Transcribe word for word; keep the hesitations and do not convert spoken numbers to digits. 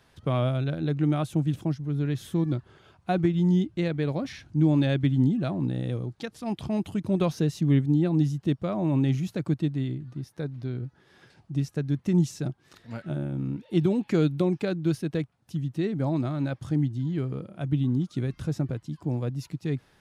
l'agglomération Villefranche-Beausoleil-Saône à Bélligny et à Belleroche. Nous, on est à Bélligny, là, on est au quatre cent trente rue Condorcet. Si vous voulez venir, n'hésitez pas, on est juste à côté des, des, stades, de, des stades de tennis. Ouais. Euh, et donc, dans le cadre de cette activité, eh bien, on a un après-midi euh, à Bélligny qui va être très sympathique, où on va discuter avec